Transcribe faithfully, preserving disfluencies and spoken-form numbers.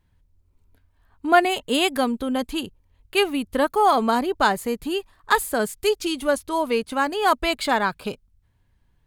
મને એ ગમતું નથી કે વિતરકો અમારી પાસેથી આ સસ્તી ચીજવસ્તુઓ વેચવાની અપેક્ષા રાખે.